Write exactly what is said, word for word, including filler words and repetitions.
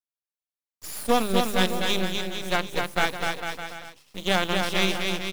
سم سنگین زد فک. میگه الان شیخ